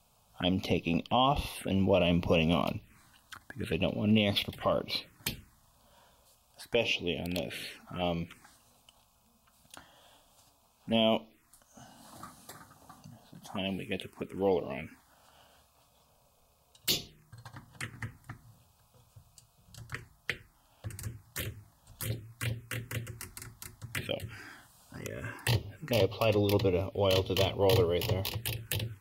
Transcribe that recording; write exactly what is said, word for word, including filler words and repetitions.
I'm taking off and what I'm putting on, because I don't want any extra parts, especially on this. Um, now, it's the time we get to put the roller on. So, I, uh, I think I applied a little bit of oil to that roller right there.